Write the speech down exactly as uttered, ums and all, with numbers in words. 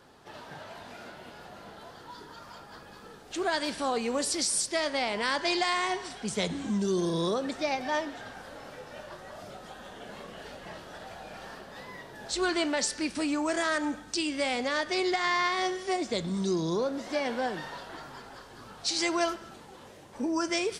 Do you know they for you a sister then, are they, love? He said, no, Mister Evans. So, well, they must be for you, her auntie then, are they, love? I said, no, Mister Evans. She said, well, who are they